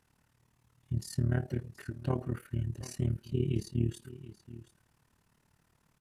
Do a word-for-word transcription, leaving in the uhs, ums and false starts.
In symmetric cryptography, the same key is used.